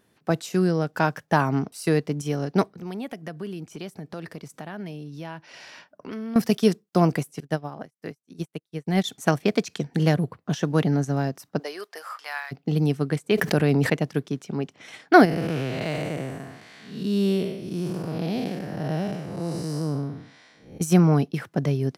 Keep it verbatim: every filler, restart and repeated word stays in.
почуяла, как там все это делают. Ну, мне тогда были интересны только рестораны, и я ну, в такие тонкости вдавалась. То есть есть такие, знаешь, салфеточки для рук, ашибори называются, подают их для ленивых гостей, которые не хотят руки идти мыть. Ну, и зимой их подают.